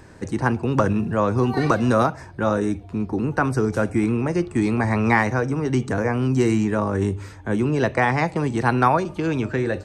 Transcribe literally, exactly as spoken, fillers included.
Chị Thanh cũng bệnh, rồi Hương cũng bệnh nữa, rồi cũng tâm sự trò chuyện mấy cái chuyện mà hàng ngày thôi, giống như đi chợ ăn gì, rồi, rồi giống như là ca hát giống như chị Thanh nói, chứ nhiều khi là